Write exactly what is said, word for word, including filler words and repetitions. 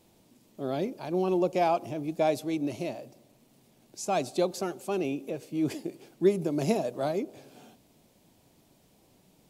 All right? I don't want to look out and have you guys reading ahead. Besides, jokes aren't funny if you read them ahead, right?